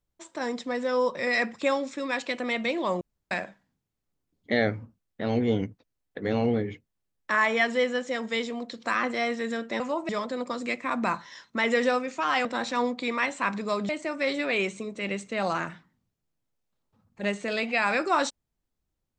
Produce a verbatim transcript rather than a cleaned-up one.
Bastante, mas eu, é é porque é um filme, acho que é, também é bem longo. É. É, é longuinho. É bem longo mesmo. Aí, às vezes, assim, eu vejo muito tarde, aí, às vezes eu tenho, eu vou ver. Ontem eu não consegui acabar. Mas eu já ouvi falar, eu tô achando um que mais rápido, igual o de- esse eu vejo esse, Interestelar. Parece ser legal. Eu gosto.